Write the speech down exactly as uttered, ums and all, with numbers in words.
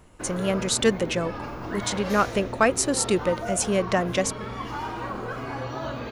and he understood the joke, which he did not think quite so stupid as he had done just before.